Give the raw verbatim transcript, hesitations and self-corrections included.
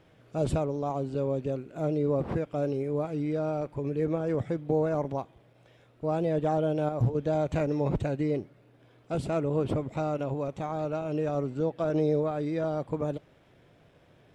أسأل الله عز وجل أن يوفقني وإياكم لما يحب ويرضى، وأن يجعلنا هداة مهتدين. أسأله سبحانه وتعالى أن يرزقني وإياكم